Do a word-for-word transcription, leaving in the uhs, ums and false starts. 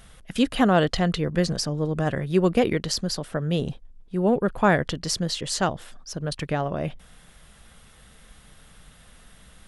If you cannot attend to your business a little better, you will get your dismissal from me. You won't require to dismiss yourself, said Mister Galloway.